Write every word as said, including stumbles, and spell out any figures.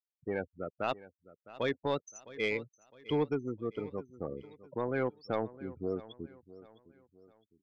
Finanças à TAP ou hipótese é todas as outras opções. Qual é a opção que os meus